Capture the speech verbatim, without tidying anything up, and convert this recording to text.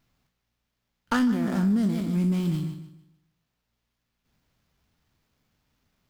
Under a minute remaining.